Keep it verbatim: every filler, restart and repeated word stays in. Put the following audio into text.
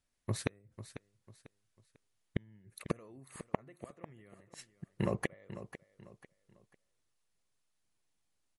No sé, no sé, no sé, no sé. Mm, pero uff, más de cuatro millones. No creo, no creo, no creo, no creo.